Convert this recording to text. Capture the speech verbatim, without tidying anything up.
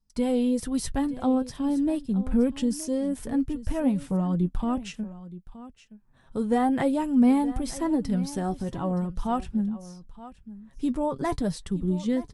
days we spent our time making purchases and preparing for our departure. Then a young man presented himself at our apartments. He brought letters to Brigitte.